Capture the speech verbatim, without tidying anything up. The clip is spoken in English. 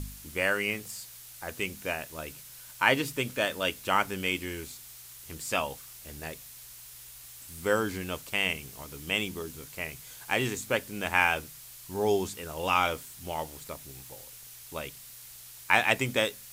variants. I think that, like, I just think that, like, Jonathan Majors himself and that version of Kang, or the many versions of Kang, I just expect him to have roles in a lot of Marvel stuff moving forward. Like, I, I think that